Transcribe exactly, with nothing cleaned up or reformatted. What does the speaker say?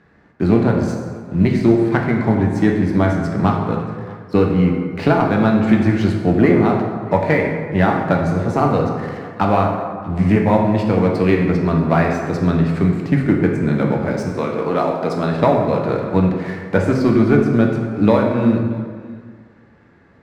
Gesundheit ist nicht so fucking kompliziert, wie es meistens gemacht wird. So, die, klar, wenn man ein spezifisches Problem hat, okay, ja, dann ist das was anderes. Aber wir brauchen nicht darüber zu reden, dass man weiß, dass man nicht fünf Tiefkühlpizzen in der Woche essen sollte oder auch, dass man nicht rauchen sollte. Und das ist so, du sitzt mit Leuten